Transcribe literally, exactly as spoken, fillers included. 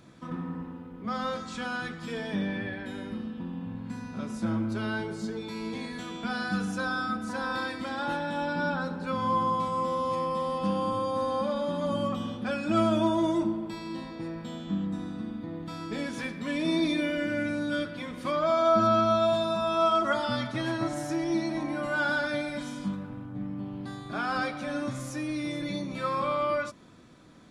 much I care. I sometimes see you pass outside my door. Hello, is it me you're looking for? I can see it in your eyes, I can see it in your